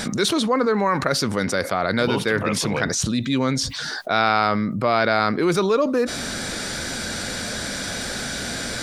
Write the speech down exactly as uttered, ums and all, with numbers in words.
This was one of their more impressive wins, I thought. I know Most that there have been some wins. kind of sleepy ones, um, but um, it was a little bit